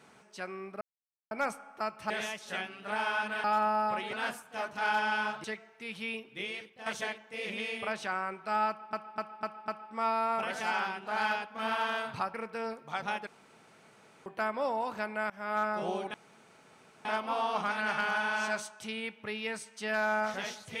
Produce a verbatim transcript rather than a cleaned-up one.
चंद्रानस्तथा चंद्रानस्तथा शक्तिः दीप्तशक्तिः प्रशान्तात्मा प्रशान्तात्मा भद्रद भद्र कुटमोहनः कुटमोहनः षष्ठी प्रियश्च षष्ठी